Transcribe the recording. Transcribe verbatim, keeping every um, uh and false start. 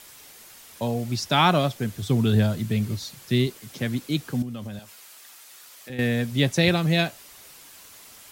Og vi starter også med en personlighed her i Bengals. Det kan vi ikke komme udenom, han er. Uh, vi har talt om her,